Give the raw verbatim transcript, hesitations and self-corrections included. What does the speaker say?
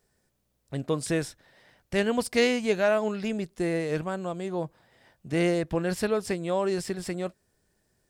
Entonces, tenemos que llegar a un límite, hermano, amigo, de ponérselo al Señor y decirle, Señor,